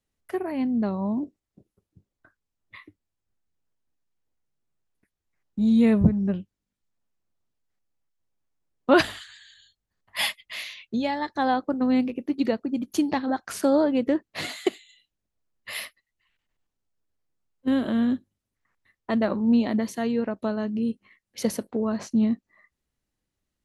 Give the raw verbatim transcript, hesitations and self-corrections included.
Keren dong. Iya bener. Iyalah kalau aku nemu yang kayak gitu juga aku jadi cinta bakso gitu. Heeh. Ada mie, ada sayur apalagi bisa sepuasnya.